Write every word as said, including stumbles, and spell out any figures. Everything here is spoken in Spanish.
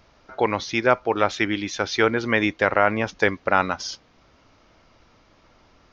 conocida por las civilizaciones mediterráneas tempranas.